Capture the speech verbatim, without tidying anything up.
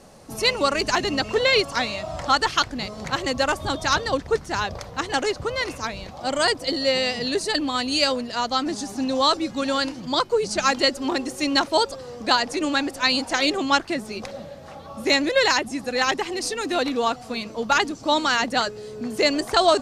سين ونريد عددنا كله يتعين، هذا حقنا، احنا درسنا وتعبنا والكل تعب، احنا نريد كلنا نتعين. نريد اللجنه الماليه والاعضاء مجلس النواب يقولون ماكو هيك عدد مهندسين نفط قاعدين وما متعين تعيينهم مركزي. زين منو العاد يدري؟ عاد احنا شنو ذولي الواقفين وبعد كوما اعداد، زين من سووا